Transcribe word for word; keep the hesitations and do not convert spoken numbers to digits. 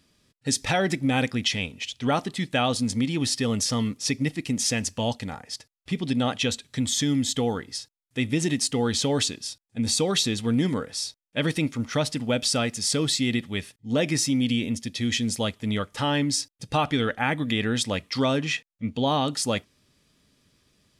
has paradigmatically changed. Throughout the two thousands, media was still in some significant sense balkanized. People did not just consume stories. They visited story sources, and the sources were numerous. Everything from trusted websites associated with legacy media institutions like the New York Times, to popular aggregators like Drudge, and blogs like